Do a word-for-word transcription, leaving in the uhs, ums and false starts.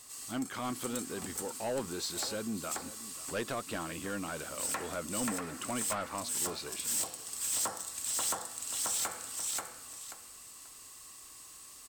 I'm confident that before all of this is said and done, Latah County here in Idaho will have no more than twenty-five hospitalizations.